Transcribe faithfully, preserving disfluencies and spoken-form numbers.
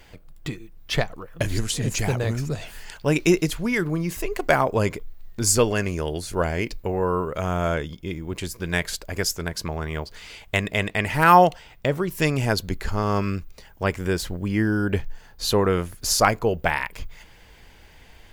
Dude, chat room. Have you ever seen it's a chat the room? Next thing. Like, it, it's weird when you think about, like, Zillennials, right? Or, uh, which is the next, I guess the next millennials. And, and, and how everything has become, like, this weird sort of cycle back.